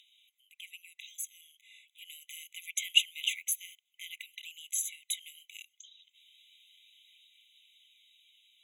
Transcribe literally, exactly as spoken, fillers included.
giving you a pulse on, you know, the, the retention metrics that, that a company needs to, to know about.